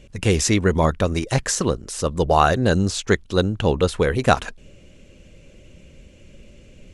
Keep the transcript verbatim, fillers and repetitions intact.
The Casey remarked on the excellence of the wine, and Strickland told us where he got it.